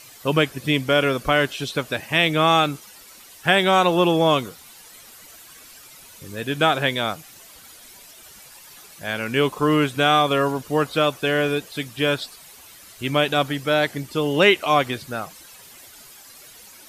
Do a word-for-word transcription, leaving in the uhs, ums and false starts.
He'll make the team better. The Pirates just have to hang on, hang on a little longer. And they did not hang on. And O'Neal Cruz now, there are reports out there that suggest he might not be back until late August now.